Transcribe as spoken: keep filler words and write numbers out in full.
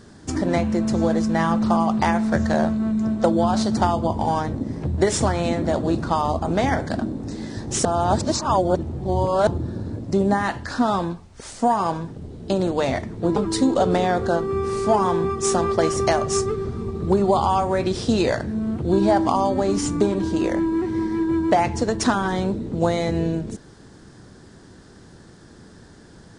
Connected to what is now called Africa, the Washita were on this land that we call America. So do not come from anywhere. We come to America from someplace else. We were already here. We have always been here. Back to the time when